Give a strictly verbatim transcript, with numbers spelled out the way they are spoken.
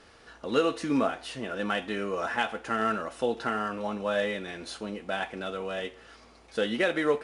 a little too much. You know, they might do a half a turn or a full turn one way and then swing it back another way. So you got to be real